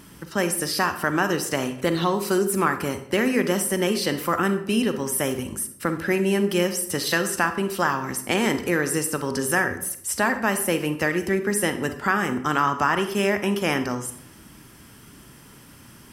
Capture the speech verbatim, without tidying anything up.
place to shop for Mother's Day, then Whole Foods Market. They're your destination for unbeatable savings. From premium gifts to show-stopping flowers and irresistible desserts. Start by saving thirty-three percent with Prime on all body care and candles.